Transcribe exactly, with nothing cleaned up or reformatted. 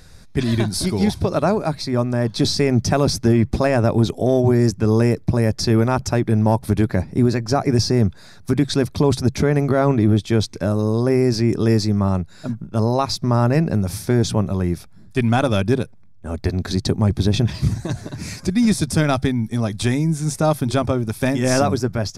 Pity you didn't score. You, you just put that out actually on there, just saying, tell us the player that was always the late player too. And I typed in Mark Viduka. He was exactly the same. Viduka lived close to the training ground. He was just a lazy, lazy man. Um, the last man in and the first one to leave. Didn't matter though, did it? No, it didn't, because he took my position. Didn't he used to turn up in, in like jeans and stuff and jump over the fence? Yeah, that was the best.